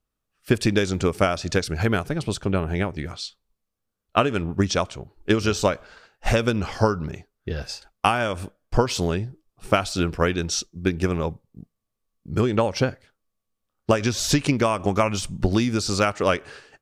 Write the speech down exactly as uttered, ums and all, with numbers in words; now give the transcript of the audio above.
fifteen days into a fast, he texted me, hey, man, I think I'm supposed to come down and hang out with you guys. I didn't even reach out to him. It was just like heaven heard me. Yes. I have personally fasted and prayed and been given a million dollar check. Like just seeking God, going, God, I just believe this is after. Like,